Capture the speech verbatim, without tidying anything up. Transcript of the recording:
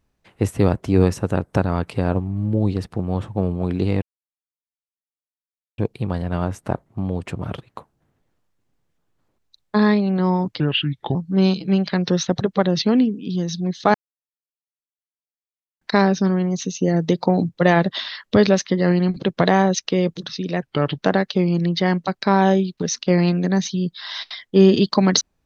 Este batido de esta tártara va a quedar muy espumoso, como muy ligero, y mañana va a estar mucho más rico. Ay, no, qué rico. Me, me encantó esta preparación y, y es muy fácil. Casa, no hay necesidad de comprar pues las que ya vienen preparadas, que de por sí la tártara que viene ya empacada y pues que venden así eh, y comercial.